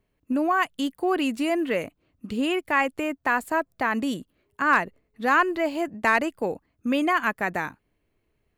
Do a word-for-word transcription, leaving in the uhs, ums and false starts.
ᱱᱚᱣᱟ ᱤᱠᱳᱨᱤᱡᱤᱭᱚᱱ ᱨᱮ ᱰᱷᱮᱨ ᱠᱟᱭᱛᱮ ᱛᱟᱥᱟᱫ ᱴᱟᱺᱰᱤ ᱟᱨ ᱨᱟᱱ ᱨᱮᱦᱮᱫ ᱫᱟᱨᱮ ᱠᱚ ᱢᱮᱱᱟᱜ ᱟᱠᱟᱫᱟ ᱾